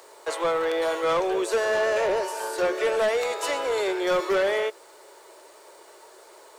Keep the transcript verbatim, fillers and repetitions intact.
There's worry and roses circulating in your brain.